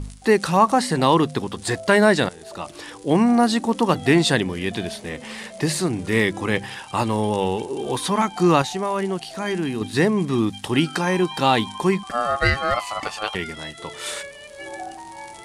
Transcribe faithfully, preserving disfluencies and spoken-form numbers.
って乾かして治るってこと絶対ないじゃないですか。同じことが電車にも言えてですね、ですんでこれあのおそらく足回りの機械類を全部取り替えるか一個一個いけないと。